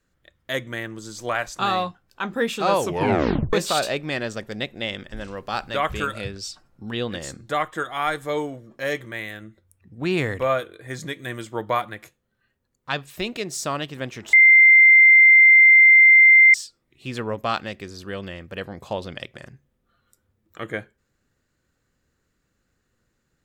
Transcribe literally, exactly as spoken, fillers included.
Eggman was his last name. Oh, I'm pretty sure that's oh, the point. I always thought Eggman as like the nickname, and then Robotnik Doctor, being his real name. Doctor Ivo Eggman. Weird. But his nickname is Robotnik. I think in Sonic Adventure two, he's a Robotnik is his real name, but everyone calls him Eggman. Okay.